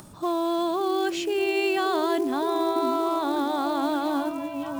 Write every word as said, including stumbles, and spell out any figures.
होशियाना